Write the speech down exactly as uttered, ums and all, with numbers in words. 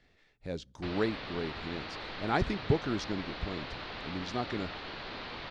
has great, great hands. And I think Booker is going to get playing time. I mean, he's not going to